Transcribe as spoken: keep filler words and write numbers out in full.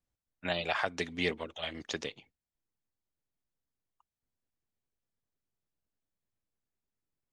انا الى حد كبير برضه ايام ابتدائي.